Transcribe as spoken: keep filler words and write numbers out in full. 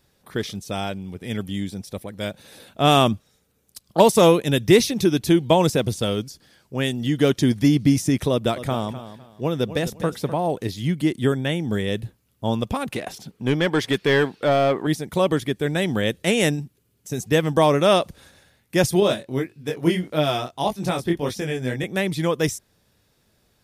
Christian side and with interviews and stuff like that. Um, also, in addition to the two bonus episodes, when you go to the b c club dot com, one of the one best of the perks best of all is you get your name read on the podcast. New members get their, uh, recent clubbers get their name read. And since Devin brought it up, guess what? We're, that we uh, oftentimes people are sending in their nicknames. You know what they